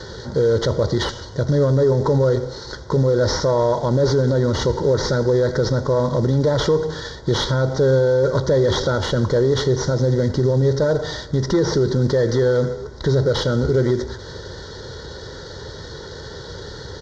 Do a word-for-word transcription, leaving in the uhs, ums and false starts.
csapat is. Tehát nagyon-nagyon komoly, komoly lesz a, a mező, nagyon sok országból érkeznek a, a bringások, és hát a teljes táv sem kevés, hétszáznegyven kilométer. Mi itt készültünk egy közepesen rövid